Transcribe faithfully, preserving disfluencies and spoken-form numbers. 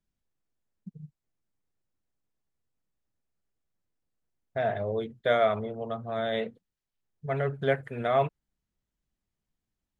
হ্যাঁ, ওইটা আমি মনে হয় মানে ওই প্লেয়ারটার নাম